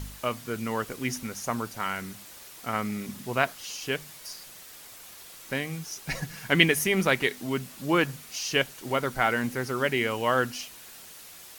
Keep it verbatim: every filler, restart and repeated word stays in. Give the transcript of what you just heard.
of the north, at least in the summertime. Um, will that shift things? I mean, it seems like it would would shift weather patterns. There's already a large